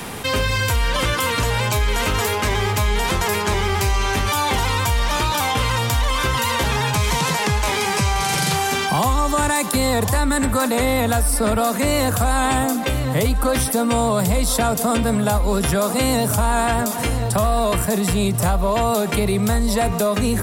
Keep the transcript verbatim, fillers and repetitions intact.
آواره کرده من گله لسراغ خم هی کشتم و هی شوتاندم لعجاق خم تا خرجی توا کری من جداغی